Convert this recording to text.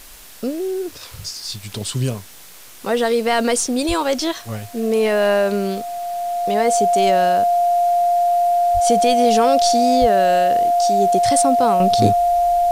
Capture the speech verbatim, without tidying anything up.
Mmh. Si tu t'en souviens. Moi, j'arrivais à m'assimiler, on va dire. Ouais. Mais, euh, mais ouais, c'était, euh, c'était des gens qui, euh, qui étaient très sympas, hein, qui... Mmh.